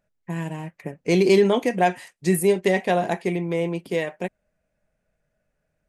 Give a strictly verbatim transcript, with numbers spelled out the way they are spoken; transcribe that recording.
Caraca, ele ele não quebrava. Diziam, tem aquela aquele meme que é pra